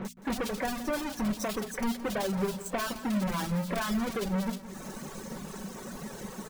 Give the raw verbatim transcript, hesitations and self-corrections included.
Tutte le canzoni sono state scritte dai Dead Starting Line, tranne per